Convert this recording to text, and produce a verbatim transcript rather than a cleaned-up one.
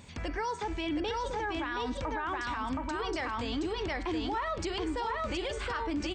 The girls have been the making their been rounds making around, around town, around doing their thing, doing their thing, and while doing and so, while they doing just so, happened to